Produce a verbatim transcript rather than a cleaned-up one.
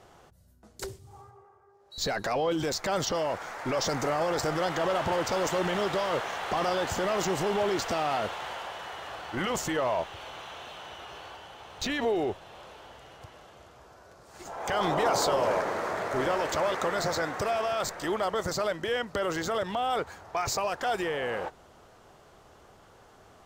Se acabó el descanso. Los entrenadores tendrán que haber aprovechado estos minutos para leccionar a sus futbolistas. Lucio. Chibu. Cambiaso. Cuidado, chaval, con esas entradas, que unas veces salen bien, pero si salen mal, vas a la calle.